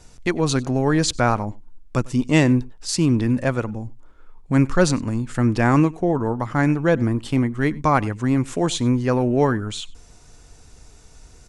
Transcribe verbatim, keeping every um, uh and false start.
It was a glorious battle, but the end seemed inevitable, when presently from down the corridor behind the red men came a great body of reinforcing yellow warriors.